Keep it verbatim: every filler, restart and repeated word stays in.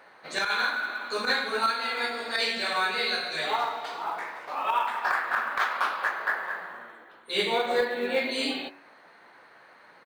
जाना तुम्हें बुलाने में तो कई जमाने लग गए। एक और सेट कि